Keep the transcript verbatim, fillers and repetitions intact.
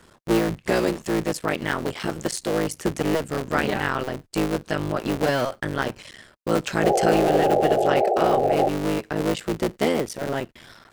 we are going through this right now. We have the stories to deliver right yeah. now. Like, do with them what you will. And, like, we'll try to tell you a little bit of, like, oh, maybe we, I wish we did this. Or, like,